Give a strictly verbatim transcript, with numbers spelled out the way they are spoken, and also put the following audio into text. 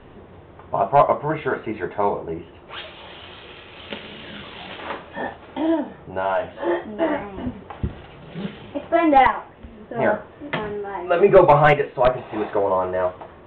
Well, I'm pretty sure it sees your toe at least. Nice. Nice. It's burned out. So Here. Let me go behind it so I can see what's going on now.